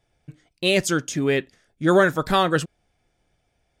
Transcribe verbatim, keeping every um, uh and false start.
answer to it. You're running for Congress.